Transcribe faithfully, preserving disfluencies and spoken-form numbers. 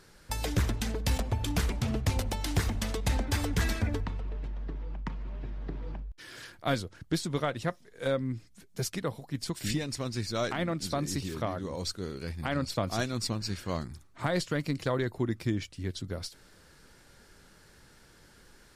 Also, bist du bereit? Ich habe, ähm, das geht auch rucki zucki. vierundzwanzig Seiten. einundzwanzig hier, Fragen. Die du ausgerechnet einundzwanzig. Hast. einundzwanzig Fragen. Highest Ranking Claudia Kode-Kilsch, die hier zu Gast.